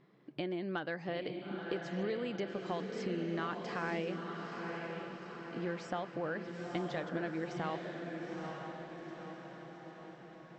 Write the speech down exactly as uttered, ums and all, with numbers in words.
And in motherhood, it's really difficult to not tie your self-worth and judgment of yourself